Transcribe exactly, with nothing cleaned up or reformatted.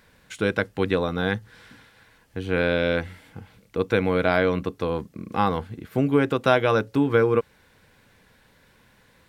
Už to je tak podelené, že toto je môj rajón, toto, áno, funguje to tak, ale tu v Európe